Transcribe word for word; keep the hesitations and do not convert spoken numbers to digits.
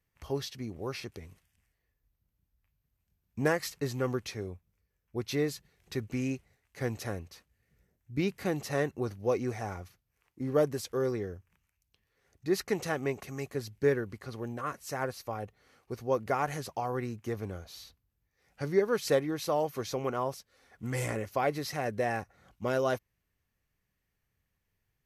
supposed to be worshiping. Next is number two, which is to be content. Be content with what you have. We read this earlier. Discontentment can make us bitter because we're not satisfied with what God has already given us. Have you ever said to yourself or someone else, man, if I just had that, my life